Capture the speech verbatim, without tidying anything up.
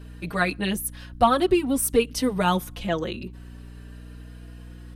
greatness, Barnaby will speak to Ralph Kelly.